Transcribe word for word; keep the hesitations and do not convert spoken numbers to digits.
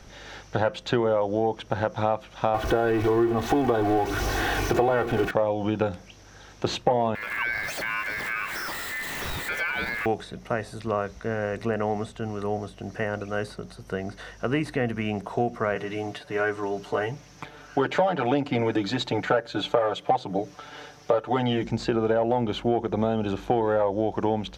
perhaps two-hour walks, perhaps half half day or even a full day walk. But the Larapinta Trail will be the, the spine. Walks at places like uh, Glen Ormiston with Ormiston Pound and those sorts of things. Are these going to be incorporated into the overall plan? We're trying to link in with existing tracks as far as possible, but when you consider that our longest walk at the moment is a four-hour walk at Ormiston,